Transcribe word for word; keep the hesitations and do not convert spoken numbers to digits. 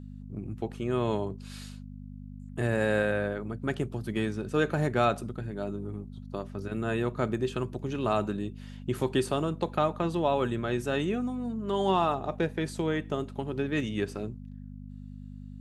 Um pouquinho. É, como é como é que é em português? Sobrecarregado, sobrecarregado no que eu tava fazendo. Aí eu acabei deixando um pouco de lado ali. E foquei só no tocar o casual ali. Mas aí eu não, não a- aperfeiçoei tanto quanto eu deveria, sabe?